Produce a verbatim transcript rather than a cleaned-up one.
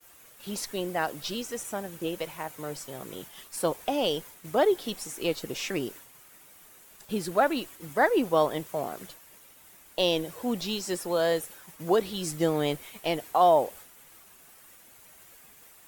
He screamed out, "Jesus, son of David, have mercy on me." So A, Buddy keeps his ear to the street. He's very, very well informed in who Jesus was, what he's doing, and oh,